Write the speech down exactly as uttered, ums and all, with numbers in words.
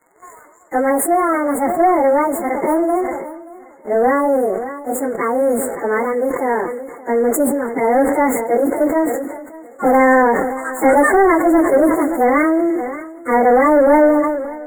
Como decía nuestro estudio, Uruguay sorprende. Uruguay es un país, como habrán visto, con muchísimos productos turísticos, pero sobre todo aquellos turistas que van a Uruguay vuelven